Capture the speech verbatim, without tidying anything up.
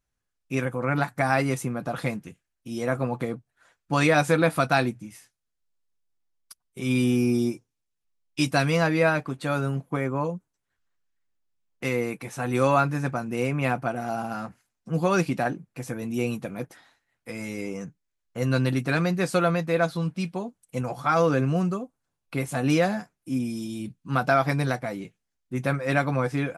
y recorrer las calles y matar gente. Y era como que podía hacerle fatalities. Y, y también había escuchado de un juego eh, que salió antes de pandemia para un juego digital que se vendía en internet, eh, en donde literalmente solamente eras un tipo enojado del mundo que salía y mataba gente en la calle. Literal- Era como decir,